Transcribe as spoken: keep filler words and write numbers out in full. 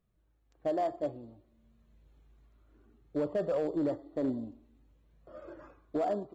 فلا تهنوا وتدعوا إلى السلم وأنتم